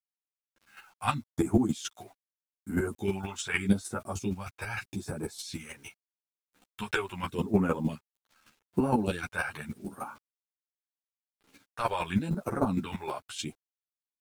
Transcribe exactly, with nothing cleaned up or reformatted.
Antti Huisku, yökoulun seinässä asuva tähtisädesieni. Toteutumaton unelma, laulajatähden ura. Tavallinen random lapsi.